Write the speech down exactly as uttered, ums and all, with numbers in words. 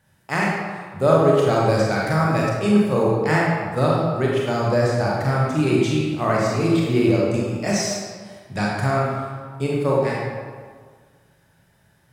at the rich valdez dot com. That's info at the rich valdez dot com. T H E R I C H V A L D E S dot com. Info at